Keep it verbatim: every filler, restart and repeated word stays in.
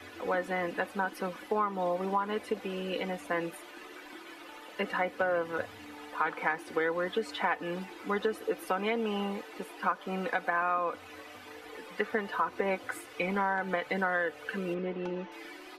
wasn't, that's not so formal. We want it to be, in a sense, a type of podcast where we're just chatting. We're just, it's Sonia and me just talking about different topics in our in our community,